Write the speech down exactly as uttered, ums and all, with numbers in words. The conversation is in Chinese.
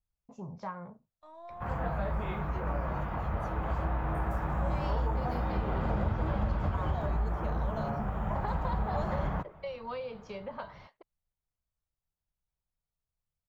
紧张。哦。对，我也觉得。